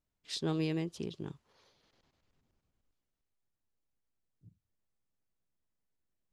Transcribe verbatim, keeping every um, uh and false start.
Isto não me ia mentir, não.